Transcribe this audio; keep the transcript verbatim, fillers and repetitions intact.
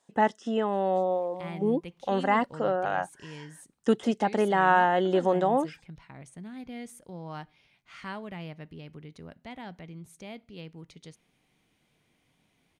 partie en mou, en vrac, euh, tout de suite après la, les vendanges.